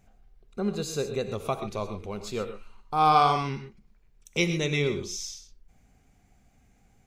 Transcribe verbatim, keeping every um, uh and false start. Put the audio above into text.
let me just uh, get the fucking talking points here. Um, in the news.